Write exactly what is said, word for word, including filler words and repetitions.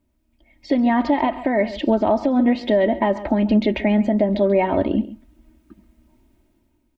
Sunyata at first was also understood as pointing to transcendental reality.